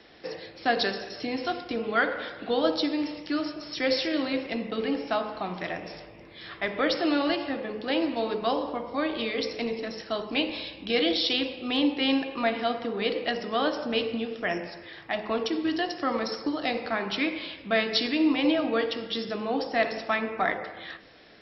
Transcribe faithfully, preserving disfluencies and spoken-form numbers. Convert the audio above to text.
such as sense of teamwork, goal-achieving skills, stress relief, and building self-confidence. I personally have been playing volleyball for four years and it has helped me get in shape, maintain my healthy weight, as well as make new friends. I contributed for my school and country by achieving many awards, which is the most satisfying part.